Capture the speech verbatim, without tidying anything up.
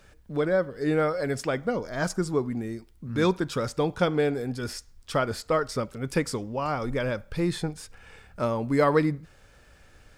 whatever, you know, and it's like, no, ask us what we need, mm-hmm. build the trust. Don't come in and just try to start something. It takes a while. You got to have patience. Um, we already